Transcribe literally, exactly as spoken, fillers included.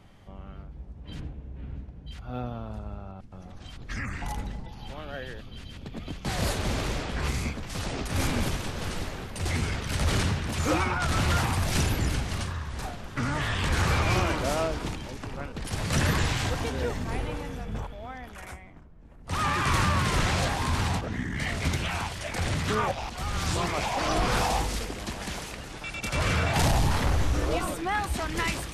Uh, one right here. Oh my god. Look at you hiding in the corner. You smell so nice.